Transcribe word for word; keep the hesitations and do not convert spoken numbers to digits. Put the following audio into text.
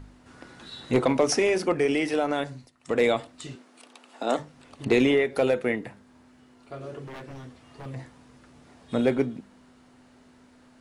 ये कंपल्सरी है, इसको डेली चलाना पड़ेगा जी। हाँ डेली एक कलर प्रिंट, कलर ब्लैक मतलब